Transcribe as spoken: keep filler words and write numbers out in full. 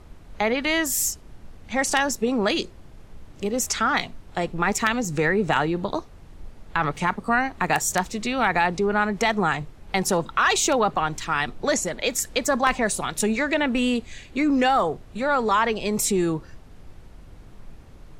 And it is hairstylists being late. It is time. Like, my time is very valuable. I'm a Capricorn. I got stuff to do. I got to do it on a deadline. And so if I show up on time, listen, it's it's a black hair salon. So you're going to be, you know, you're allotting into